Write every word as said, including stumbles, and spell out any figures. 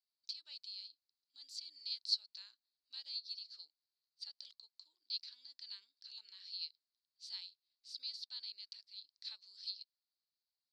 बिदिन्थि बायदियै मोनसे नेट शटआ बादायगिरिखौ शाटलककखौ दैखांनो गोनां खालामना होयो, जाय स्मेश बानायनो थाखाय खाबु होयो।